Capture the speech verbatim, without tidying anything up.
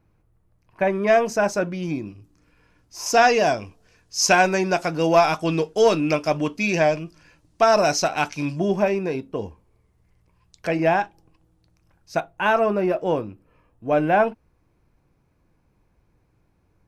Kanyang sasabihin, sayang, sana'y nakagawa ako noon ng kabutihan para sa aking buhay na ito. Kaya, sa araw na yaon, walang